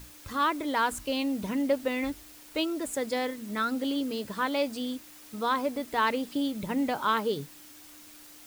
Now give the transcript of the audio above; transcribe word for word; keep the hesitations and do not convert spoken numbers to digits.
थाडलास्केन ढंढ पिणु पिंग सजर नांगली मेघालय जी वाहिदु तारीख़ी ढंढ आहे।